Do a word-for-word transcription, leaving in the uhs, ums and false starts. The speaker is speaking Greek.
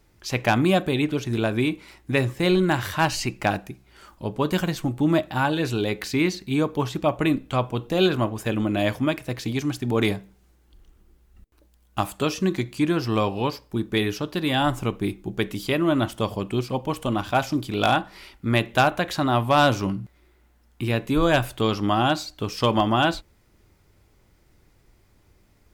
Σε καμία περίπτωση δηλαδή δεν θέλει να χάσει κάτι. Οπότε χρησιμοποιούμε άλλες λέξεις ή, όπως είπα πριν, το αποτέλεσμα που θέλουμε να έχουμε και θα εξηγήσουμε στην πορεία. Αυτός είναι και ο κύριος λόγος που οι περισσότεροι άνθρωποι που πετυχαίνουν ένα στόχο τους, όπως το να χάσουν κιλά, μετά τα ξαναβάζουν. Γιατί ο εαυτός μας, το σώμα μας,